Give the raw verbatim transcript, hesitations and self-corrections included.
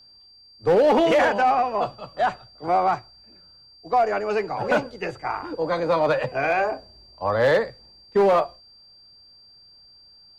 どうも。いやどうも。いやこんばんは。おかわりありませんか。お元気ですか。おかげさまで。えー、あれ今日は